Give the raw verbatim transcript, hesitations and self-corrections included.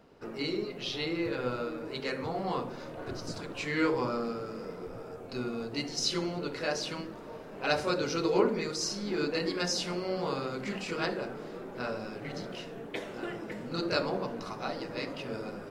Et j'ai euh, également une petite structure euh, de, d'édition, de création, à la fois de jeux de rôle, mais aussi euh, d'animation euh, culturelle, euh, ludique. Euh, notamment, bah, on travaille avec... Euh,